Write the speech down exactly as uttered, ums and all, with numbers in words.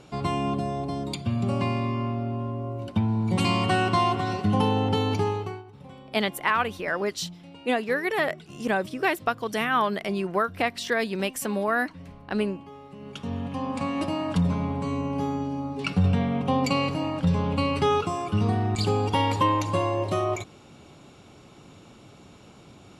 And it's out of here, which, you know, you're going to, you know, if you guys buckle down and you work extra, you make some more, I mean,